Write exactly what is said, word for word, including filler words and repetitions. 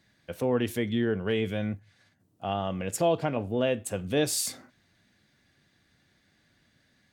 authority figure and Raven. Um, and it's all kind of led to this.